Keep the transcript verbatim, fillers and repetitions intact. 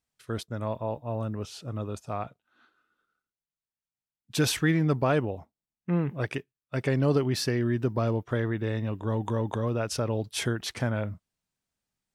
first, then I'll, I'll, I'll end with another thought. Just reading the Bible. Mm. Like, it, like I know that we say, read the Bible, pray every day, and you'll grow, grow, grow. That's that old church kind of